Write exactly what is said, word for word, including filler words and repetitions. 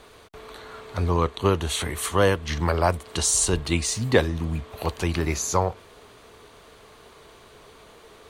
Un autre de ses frères du malade se décide à lui porter les sangs.